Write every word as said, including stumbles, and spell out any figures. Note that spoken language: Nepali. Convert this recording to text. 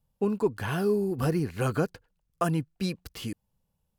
उनको घाउभरि रगत अनि पिप थियो।